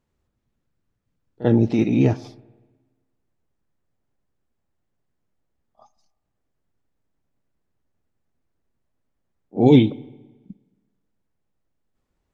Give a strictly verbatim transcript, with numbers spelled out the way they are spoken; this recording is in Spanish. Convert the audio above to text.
Permitiría. Uy,